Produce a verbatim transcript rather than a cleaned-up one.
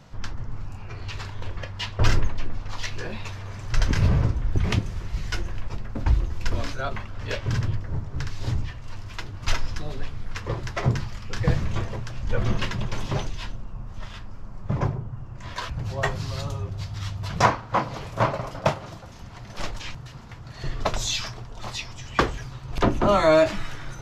Okay. Lock it up? Yep. Slowly. Okay? Yep. Alright,